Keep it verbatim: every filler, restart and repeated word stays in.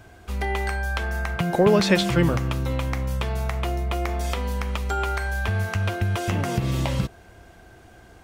Cordless hair trimmer.